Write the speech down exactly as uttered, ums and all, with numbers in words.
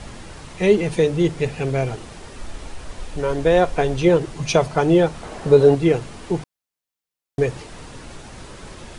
Ey efendiyê pêxemberan, menbeya qenciyan û çavkaniya bilindiyan û kerametê